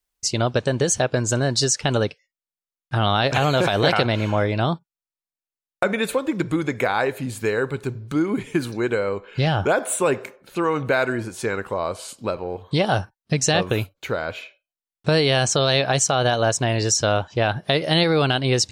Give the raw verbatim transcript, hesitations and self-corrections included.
you know, but then this happens and then it's just kind of like, I don't know. I, I don't know if I like him anymore, you know? I mean, it's one thing to boo the guy if he's there, but to boo his widow, yeah, that's like throwing batteries at Santa Claus level. Yeah, exactly. Trash. But yeah, so I, I saw that last night. I just saw, uh, yeah, I, and everyone on E S P